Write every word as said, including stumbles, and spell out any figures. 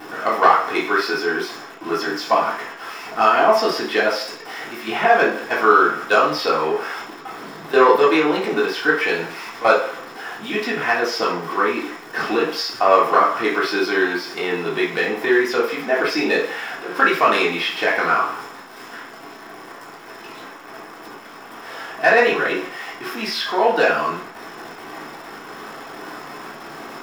of rock, paper, scissors, lizard, Spock. Uh, I also suggest, if you haven't ever done so, there'll, there'll be a link in the description, but YouTube has some great clips of rock, paper, scissors in The Big Bang Theory, so if you've never seen it, they're pretty funny and you should check them out. At any rate, if we scroll down